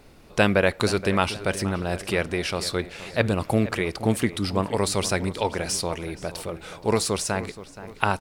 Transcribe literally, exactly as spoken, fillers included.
Emberek között egy másodpercig nem lehet kérdés az, hogy ebben a konkrét konfliktusban Oroszország mint agresszor lépett föl. Oroszország át